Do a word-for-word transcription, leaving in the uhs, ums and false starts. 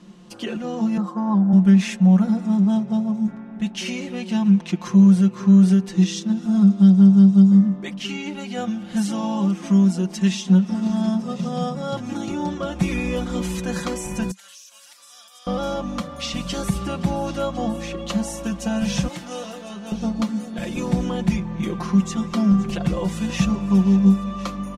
گلای هامو بشمرم، به کی بگم که کوزه کوزه تشنم، به کی بگم هزار روز تشنم. نیومدی یه هفته خسته تر شدم، شکسته بودم و شکسته تر شدم. نیومدی یا کوچمون کلافه شد،